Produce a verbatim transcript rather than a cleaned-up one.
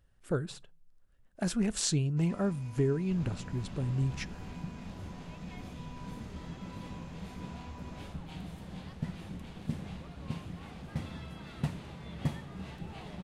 First, as we have seen, they are very industrious by nature.